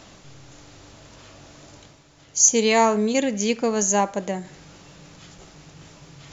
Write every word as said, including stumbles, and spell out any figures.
сериал мир дикого запада